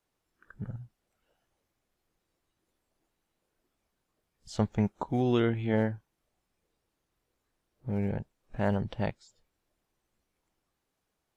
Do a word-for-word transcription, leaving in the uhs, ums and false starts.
Something cooler here. We're gonna pan on text.